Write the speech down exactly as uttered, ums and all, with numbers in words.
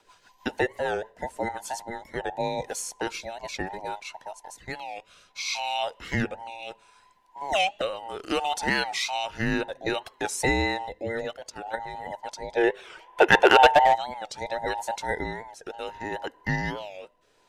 The vocal performances were incredible, especially the shooting action because, you know, she had me weeping anytime she had yet a scene or like a turning of Matilda. But at the end of the movie, Matilda runs into her arms and I hear, ew.